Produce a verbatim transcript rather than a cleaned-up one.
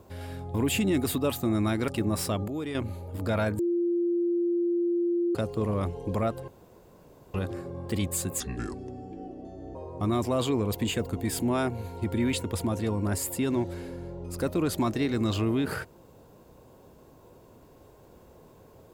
Вручение государственной награды на соборе в городе, которого брат уже тридцать лет. Она отложила распечатку письма и привычно посмотрела на стену, с которой смотрели на живых